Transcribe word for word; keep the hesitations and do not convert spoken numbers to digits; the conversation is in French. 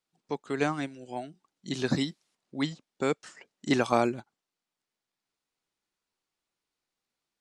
Poquelin est mourant, il rit, oui, peuple, il râle.